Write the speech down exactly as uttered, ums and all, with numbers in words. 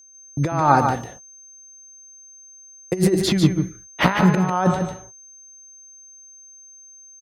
God? Is it to have God?